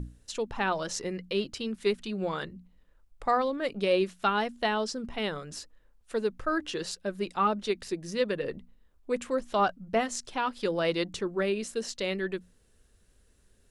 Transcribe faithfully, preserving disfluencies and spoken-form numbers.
Crystal Palace in eighteen fifty-one, Parliament gave five thousand pounds for the purchase of the objects exhibited, which were thought best calculated to raise the standard of